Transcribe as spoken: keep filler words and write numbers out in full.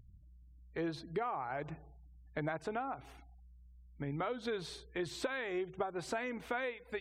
is God, and that's enough. I mean, Moses is saved by the same faith that